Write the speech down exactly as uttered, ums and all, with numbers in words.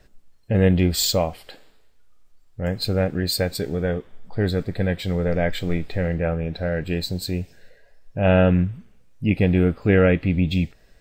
and then do soft, right? So that resets it without, clears out the connection without actually tearing down the entire adjacency. Um, you can do a clear I P V G